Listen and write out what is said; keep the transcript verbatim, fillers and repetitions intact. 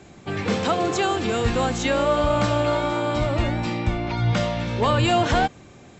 痛就有多久？我又何